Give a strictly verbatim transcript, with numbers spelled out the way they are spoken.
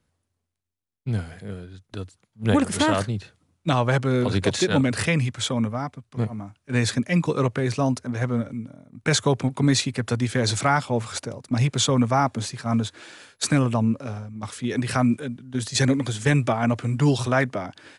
Nee, uh, dat nee, bestaat niet. Nou, we hebben op dit het, moment uh, geen hypersonenwapenprogramma. Nee. Er is geen enkel Europees land. En we hebben een PESCO-commissie. Ik heb daar diverse vragen over gesteld. Maar hypersonenwapens die gaan dus sneller dan uh, Mach vier. En die, gaan, uh, dus die zijn ook nog eens wendbaar en op hun doel geleidbaar.